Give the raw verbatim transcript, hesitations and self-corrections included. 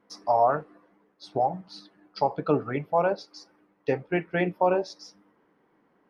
are swamps, tropical rainforests, temperate rainforests.